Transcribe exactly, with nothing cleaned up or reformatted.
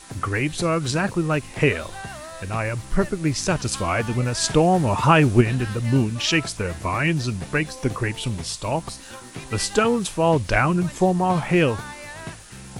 Grapes are exactly like hail, and I am perfectly satisfied that when a storm or high wind and the moon shakes their vines and breaks the grapes from the stalks, the stones fall down and form our hail.